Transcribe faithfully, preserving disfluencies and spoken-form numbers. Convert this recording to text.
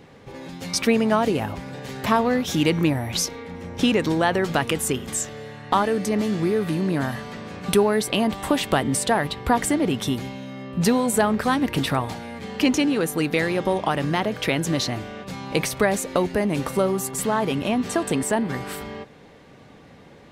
Streaming audio, power heated mirrors, heated leather bucket seats, auto dimming rear view mirror, doors and push button start proximity key, dual zone climate control, continuously variable automatic transmission, express open and close sliding and tilting sunroof,